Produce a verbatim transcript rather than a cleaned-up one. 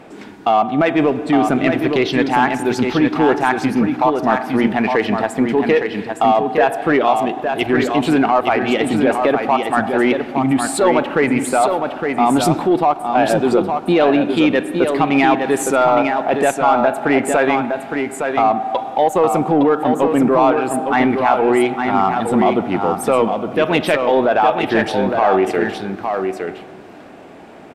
Um, you might be able to do um, some amplification attacks. Some There's some pretty cool attacks using the Proxmark three penetration testing toolkit. Uh, that's pretty awesome. Uh, if you're just interested in R F I D, I suggest get a Proxmark three. You can do so much crazy stuff. Um, there's some cool talk. Uh, there's a B L E key that's, that's coming out this uh, at DEF CON. That's pretty exciting. That's pretty exciting. Um, also, some cool work from Open Garages, I Am the Cavalry, um, and some other people. So definitely check all of that out if you're interested in car research.